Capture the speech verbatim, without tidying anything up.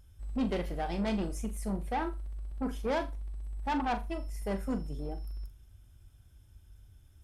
Mi d-refdeɣ iman-iw si tsumta, ukiɣ-d tamɣart-iw teffer tuddgi.